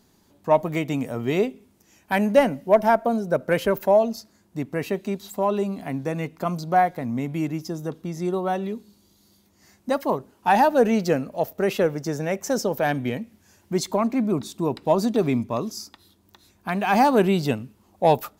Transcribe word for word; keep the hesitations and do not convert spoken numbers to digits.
propagating away, and then what happens? The pressure falls, the pressure keeps falling, and then it comes back and maybe reaches the P zero value. Therefore, I have a region of pressure which is in excess of ambient, which contributes to a positive impulse, and I have a region of